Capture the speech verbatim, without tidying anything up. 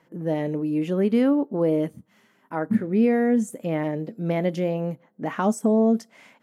than we usually do with our careers and managing the household.